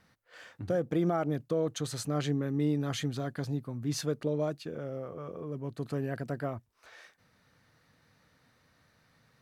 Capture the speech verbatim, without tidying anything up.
To je primárne to, čo sa snažíme my našim zákazníkom vysvetľovať, lebo toto je nejaká taká